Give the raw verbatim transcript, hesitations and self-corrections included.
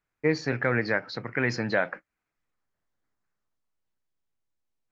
¿Qué es el cable jack? O sea, ¿por qué le dicen jack?